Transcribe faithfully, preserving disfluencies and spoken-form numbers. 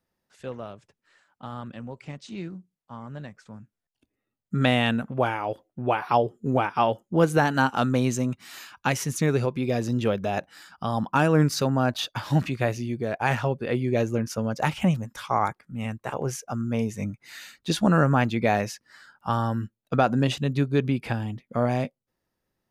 feel loved. Um, and we'll catch you on the next one. Man, wow, wow, wow. Was that not amazing? I sincerely hope you guys enjoyed that. Um, I learned so much. I hope you guys, you guys, I hope you guys learned so much. I can't even talk, man. That was amazing. Just want to remind you guys um, about the mission to do good, be kind. All right.